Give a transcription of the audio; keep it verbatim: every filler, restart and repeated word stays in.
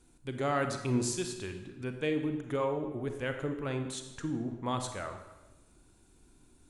The guards insisted that they would go with their complaints to Moscow.